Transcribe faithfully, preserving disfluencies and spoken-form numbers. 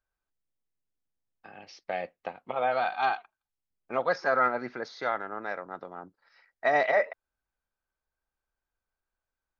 Aspetta, vabbè, va- ah, no, questa era una riflessione, non era una domanda. Eh, eh,